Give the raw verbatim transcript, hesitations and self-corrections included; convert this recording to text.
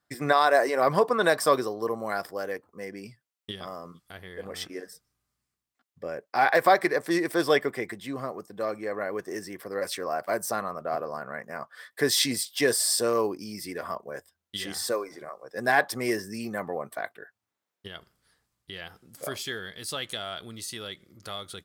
He's not, a, you know, I'm hoping the next dog is a little more athletic, maybe. Yeah, um, I hear than what she is. But I, if I could, if, if it's like, okay, could you hunt with the dog you have right with Izzy for the rest of your life? I'd sign on the dotted line right now because she's just so easy to hunt with. Yeah. She's so easy to hunt with. And that to me is the number one factor. Yeah. Yeah, for so. sure. It's like uh, when you see like dogs like